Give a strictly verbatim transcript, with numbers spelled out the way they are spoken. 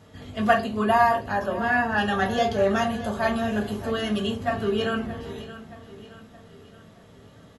En particular a Tomás, a Ana María, que además en estos años en los que estuve de ministra tuvieron